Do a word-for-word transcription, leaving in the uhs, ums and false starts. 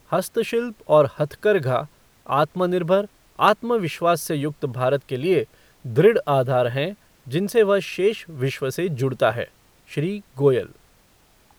हस्तशिल्प और हथकरघा आत्मनिर्भर, आत्मविश्वास से युक्त भारत के लिए दृढ़ आधार हैं जिनसे वह शेष विश्व से जुड़ता है श्री गोयल